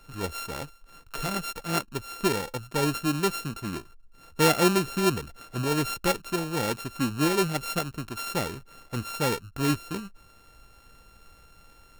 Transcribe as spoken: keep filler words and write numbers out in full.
yourself, cast out the fear of those who listen to you. They are only human, and will respect your words if you really have something to say, and say it briefly,